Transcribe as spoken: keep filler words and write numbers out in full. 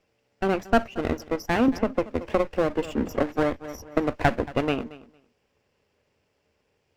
An exception is for scientific and critical editions of works in the public domain.